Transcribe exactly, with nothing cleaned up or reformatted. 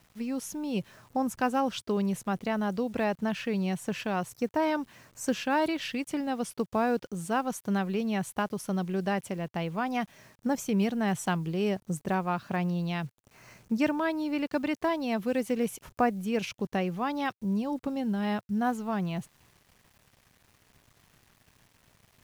В Ю-СМИ он сказал, что, несмотря на добрые отношения США с Китаем, США решительно выступают за восстановление статуса наблюдателя Тайваня на Всемирной ассамблее здравоохранения. Германия и Великобритания выразились в поддержку Тайваня, не упоминая название